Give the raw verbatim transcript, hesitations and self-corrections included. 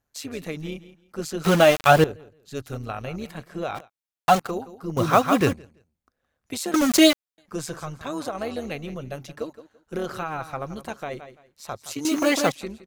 सिबिथायनि गोसो होनाय आरो जोथोन लानायनि थाखोआ आंखौ गोमोहाबहोदों। बिसोर मोनसे गोसोखांथाव जानाय-लोंनायनि मोन्दांथिखौ रोखा खालामनो थाखाय साबसिननिफ्राय साबसिन